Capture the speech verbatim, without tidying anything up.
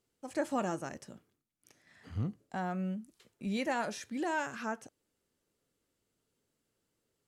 auf der Vorderseite. Mhm. Ähm, jeder Spieler hat